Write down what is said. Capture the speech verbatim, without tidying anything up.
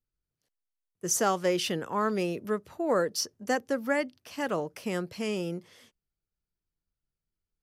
The Salvation Army reports that the Red Kettle campaign